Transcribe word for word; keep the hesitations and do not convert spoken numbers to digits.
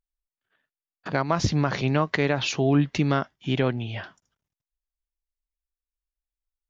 Jamás imaginó que era su última ironía.